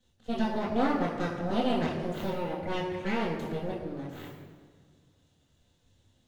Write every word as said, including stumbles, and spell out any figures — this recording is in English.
You don't know what that lawyer might consider a black crime to be witness.